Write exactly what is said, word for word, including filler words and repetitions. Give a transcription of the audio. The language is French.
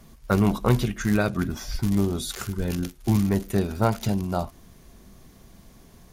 Un nombre incalculable de fumeuses cruelles omettaient vingt cadenas.